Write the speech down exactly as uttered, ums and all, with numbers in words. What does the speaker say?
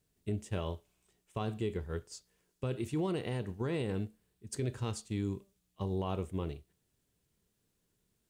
Intel, five gigahertz. But if you want to add RAM, it's going to cost you a lot of money.